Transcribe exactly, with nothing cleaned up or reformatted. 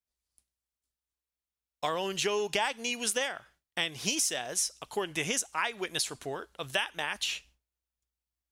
Our own Joe Gagne was there. And he says, according to his eyewitness report of that match,